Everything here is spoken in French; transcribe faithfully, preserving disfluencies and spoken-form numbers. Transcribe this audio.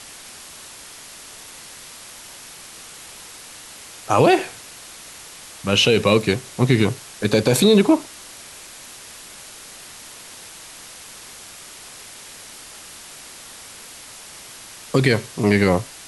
Ah ouais? Bah je savais pas, ok. Ok, ok. Et t'as t'as fini du coup? Ok, ok, ok.